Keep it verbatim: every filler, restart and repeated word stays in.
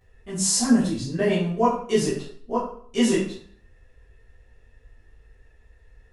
In sanity's name, what is it? What is it?